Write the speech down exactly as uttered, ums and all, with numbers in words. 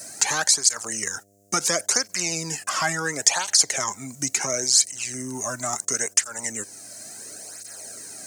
taxes every year. But that could mean hiring a tax accountant because you are not good at turning in your